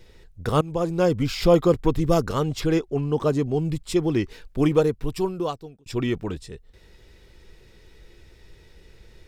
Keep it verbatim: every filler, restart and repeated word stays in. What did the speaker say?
গানবাজনায় বিস্ময়কর প্রতিভা গান ছেড়ে অন্য কাজে মন দিচ্ছে বলে পরিবারে প্রচণ্ড আতঙ্ক ছড়িয়ে পড়েছে।